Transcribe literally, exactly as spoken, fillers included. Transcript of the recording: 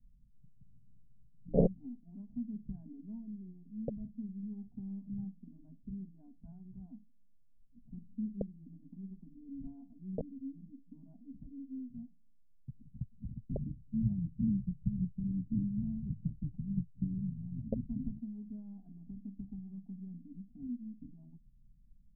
urakoze cyane. None niba tuzi yuko nta kintu na kimwe byatanga, kuki ibi bintu bikomeza kugenda bihindura iyindi sura itari nziza? Ushatse kuvuga ikintu ushatse kuvuga ni uko ushatse kuvuga ko byanze bikunze kugira ngo